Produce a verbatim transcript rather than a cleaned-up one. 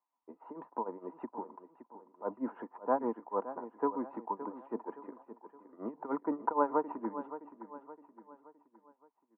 семь с половиной секунд, побивший старый рекорд на целую секунду с четвертью. Не только Николай Васильевич.